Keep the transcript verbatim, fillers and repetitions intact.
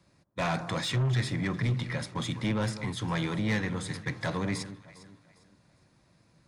La actuación recibió críticas positivas en su mayoría de los espectadores.